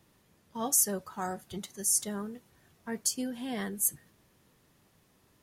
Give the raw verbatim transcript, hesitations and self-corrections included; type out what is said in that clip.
Also carved into the stone are two hands.